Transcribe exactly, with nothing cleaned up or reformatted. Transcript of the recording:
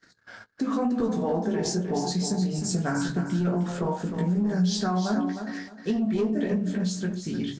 Toegang tot water is 'n basiese mensenreg. Die D A vra verdringende herstelwerk en beter infrastruktuur